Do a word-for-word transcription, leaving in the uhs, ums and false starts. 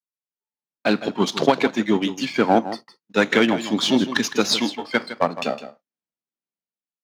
Elle propose trois catégories différentes d'accueil en fonction des prestations offertes par le cadre.